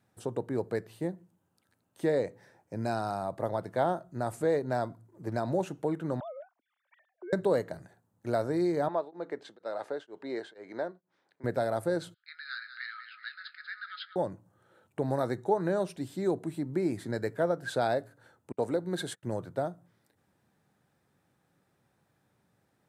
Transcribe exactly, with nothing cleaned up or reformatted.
αυτό το οποίο πέτυχε και να πραγματικά να, φε, να δυναμώσει πολύ την ομάδα. Δεν το έκανε. Δηλαδή, άμα δούμε και τις μεταγραφές οι οποίες έγιναν, οι μεταγραφές είναι περιορισμένες και δεν είναι βασικών. Το μοναδικό νέο στοιχείο που έχει μπει στην εντεκάδα της ΑΕΚ, που το βλέπουμε σε συχνότητα,